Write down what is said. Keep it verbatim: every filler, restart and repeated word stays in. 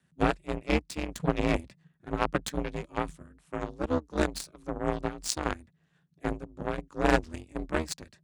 But in eighteen twenty-eight, an opportunity offered for a little glimpse of the world outside, and the boy gladly embraced it.